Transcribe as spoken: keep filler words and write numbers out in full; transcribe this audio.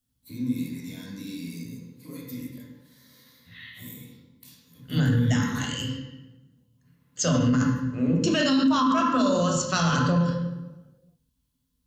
Quindi vediamo di... che vuoi ti dica? Eh, Ma dai, insomma, ti vedo un po' proprio sfavato.